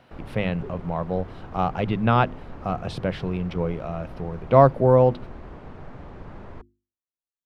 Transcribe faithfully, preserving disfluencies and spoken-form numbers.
fan of Marvel. Uh, I did not uh, especially enjoy uh, Thor: The Dark World.